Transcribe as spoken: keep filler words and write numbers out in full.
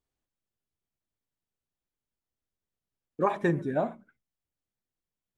رحت انت ها؟